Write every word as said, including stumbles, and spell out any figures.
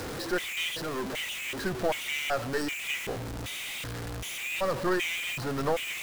of two point five million people. One of three in the North